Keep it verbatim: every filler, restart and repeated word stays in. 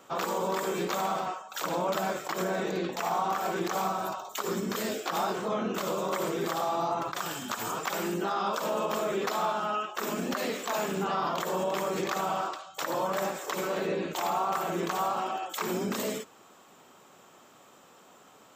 ഓടിവാ ഓടക്കുഴലിൽ പാടിവാ കുഞ്ഞ് കാൽ കൊണ്ടോടിവാ കണ്ണാ കണ്ണാ ഓടിവാ കുഞ്ഞ് കണ്ണാ ഓടിവാ ഓടക്കുഴലിൽ പാടിവാ കുഞ്ഞ്